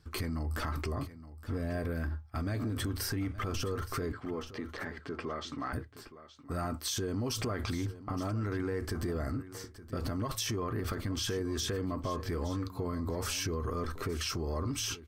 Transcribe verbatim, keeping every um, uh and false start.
Volcano Katla, where a magnitude three plus earthquake was detected last night. That's uh, most likely an unrelated event, but I'm not sure if I can say the same about the ongoing offshore earthquake swarms.